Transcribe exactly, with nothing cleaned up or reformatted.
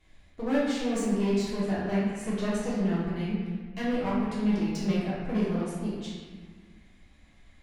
The work she was engaged with at length suggested an opening and the opportunity to make a pretty little speech.